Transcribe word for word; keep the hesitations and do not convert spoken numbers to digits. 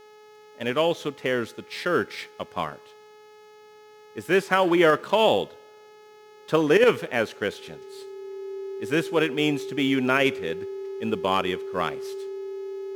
and it also tears the church apart. Is this how we are called to live as Christians? Is this what it means to be united in the body of Christ?